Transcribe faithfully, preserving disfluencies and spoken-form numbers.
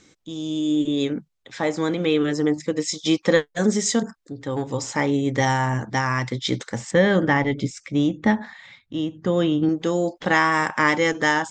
E faz um ano e meio, mais ou menos, que eu decidi transicionar. Então, eu vou sair da, da área de educação, da área de escrita, e tô indo para a área da